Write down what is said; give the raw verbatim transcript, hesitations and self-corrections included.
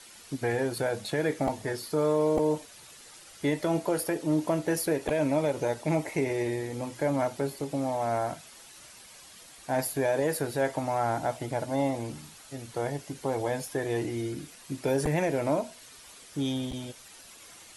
Ve, o sea, chévere, como que esto tiene todo un coste, un contexto detrás, ¿no? La verdad, como que nunca me ha puesto como a, a estudiar eso, o sea, como a, a fijarme en, en todo ese tipo de western y, y todo ese género, ¿no? Y